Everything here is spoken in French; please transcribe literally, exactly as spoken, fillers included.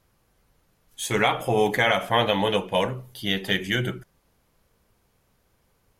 Cela provoqua la fin d'un monopole qui était vieux de peu.